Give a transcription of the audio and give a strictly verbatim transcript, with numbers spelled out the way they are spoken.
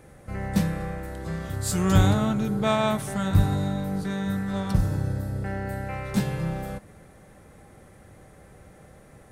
Surrounded by friends and love.